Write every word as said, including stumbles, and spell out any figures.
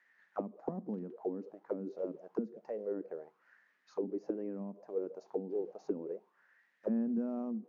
Uh, probably, of course, because uh, it does contain mercury. So we'll be sending it off to a disposal facility. And um,